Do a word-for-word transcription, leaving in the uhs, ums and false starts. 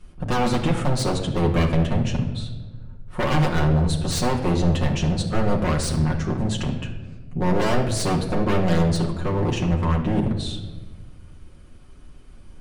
But there is a difference as to their above intentions. For other animals perceive these intentions only by some natural instinct, while man perceives them by means of a coalition of ideas.